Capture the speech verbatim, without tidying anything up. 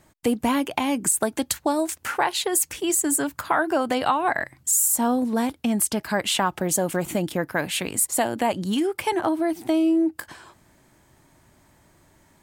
They bag eggs like the twelve precious pieces of cargo they are. So let Instacart shoppers overthink your groceries so that you can overthink